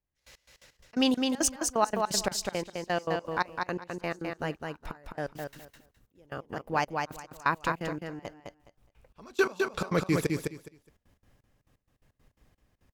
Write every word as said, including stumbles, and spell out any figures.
I mean, I mean, this was a lot of destruction, so I understand, like, like part of, you know, like why, why, why after him. How much of a comic do you think?